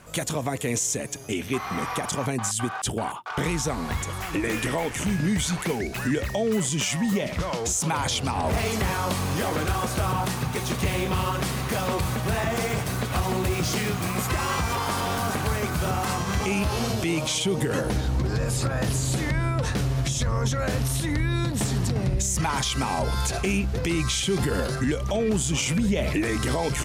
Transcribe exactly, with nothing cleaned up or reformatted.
quatre-vingt-quinze sept et Rythme quatre-vingt-dix-huit trois présente les grands crus musicaux le onze juillet. Smash Mouth. Hey now, you're an all-star. Get your game on, go play. Only shooting stars break the mold. Et Big Sugar. Smash Mouth et Big Sugar le onze juillet. Les grands crus